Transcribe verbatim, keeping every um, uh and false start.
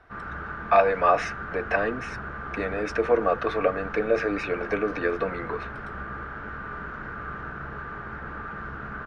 Además, The Times tiene este formato solamente en las ediciones de los días domingos.